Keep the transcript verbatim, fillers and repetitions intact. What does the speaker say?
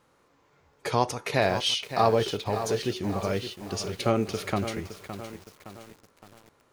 Carter Cash arbeitet hauptsächlich im Bereich des Alternative Country.